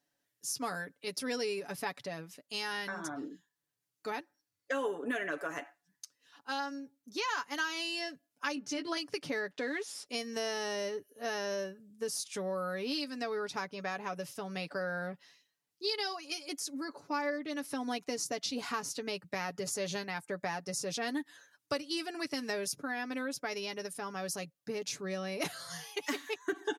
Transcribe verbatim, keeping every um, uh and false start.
smart. It's really effective. And um, go ahead. Oh, no, no, no. Go ahead. Um, yeah. And I, I did like the characters in the, uh, the story, even though we were talking about how the filmmaker, you know, it, it's required in a film like this that she has to make bad decision after bad decision. But even within those parameters, by the end of the film, I was like, bitch, really?